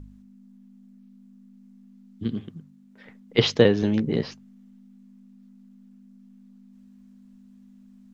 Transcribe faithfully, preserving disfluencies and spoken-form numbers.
قشطة يا زميلي، قشطة.